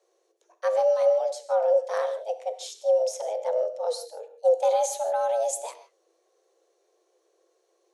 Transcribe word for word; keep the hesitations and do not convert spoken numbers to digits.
Avem mai mulți voluntari decât știm să le dăm posturi. Interesul lor este